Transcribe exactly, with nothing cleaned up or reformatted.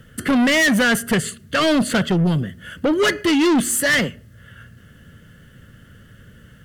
commands us to stone such a woman. But what do you say?